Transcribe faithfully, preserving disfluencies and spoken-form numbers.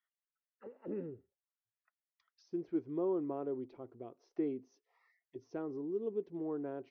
Since with Mo and Mata we talk about states, it sounds a little bit more natural